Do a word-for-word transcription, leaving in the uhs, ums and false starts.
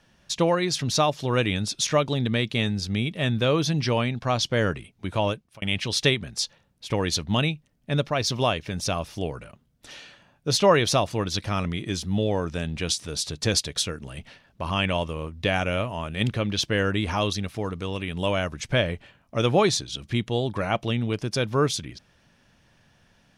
Stories from South Floridians struggling to make ends meet and those enjoying prosperity. We call it Financial Statements, stories of money and the price of life in South Florida. The story of South Florida's economy is more than just the statistics, certainly. Behind all the data on income disparity, housing affordability, and low average pay are the voices of people grappling with its adversities.